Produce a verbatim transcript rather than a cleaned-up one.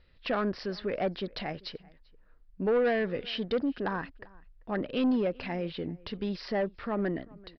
chances were agitating. Moreover, she didn't like, on any occasion, to be so prominent.